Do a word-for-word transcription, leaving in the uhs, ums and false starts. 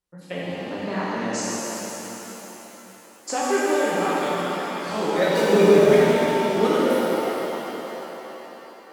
Perfect. Like happiness. So after playing hockey, Oh, absolutely.